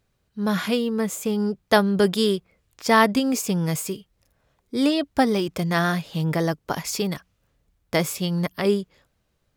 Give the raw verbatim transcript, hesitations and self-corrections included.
ꯃꯍꯩ ꯃꯁꯤꯡ ꯇꯝꯕꯒꯤ ꯆꯥꯗꯤꯡꯁꯤꯡ ꯑꯁꯤ ꯂꯦꯞꯄ ꯂꯩꯇꯅ ꯍꯦꯟꯒꯠꯂꯛꯄ ꯑꯁꯤꯅ ꯇꯁꯦꯡꯅ ꯑꯩ